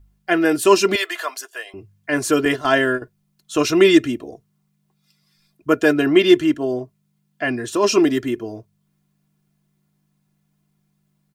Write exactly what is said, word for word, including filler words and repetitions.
And then social media becomes a thing. And so they hire social media people. But then their media people and their social media people